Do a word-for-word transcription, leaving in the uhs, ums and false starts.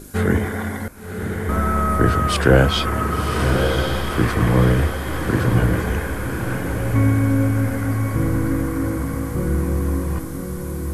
Free. Free from stress. Free from worry. Free from everything.